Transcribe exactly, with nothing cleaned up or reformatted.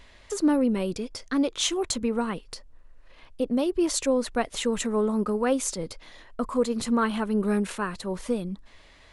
Missus Murray made it, and it's sure to be right. It may be a straw's breadth shorter or longer waisted, according to my having grown fat or thin.